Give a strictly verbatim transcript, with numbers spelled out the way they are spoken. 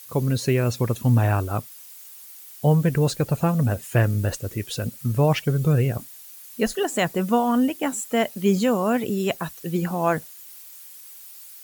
kommunicera, svårt att få med alla. Om vi då ska ta fram de här fem bästa tipsen, var ska vi börja? Jag skulle säga att det vanligaste vi gör är att vi har